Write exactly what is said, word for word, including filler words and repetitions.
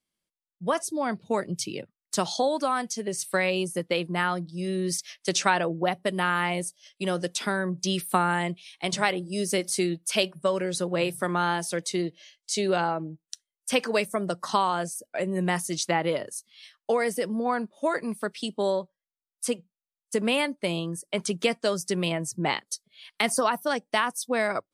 What's more important to you? To hold on to this phrase that they've now used to try to weaponize, you know, the term defund and try to use it to take voters away from us or to, to, um, take away from the cause and the message that is? Or is it more important for people to demand things and to get those demands met? And so I feel like that's where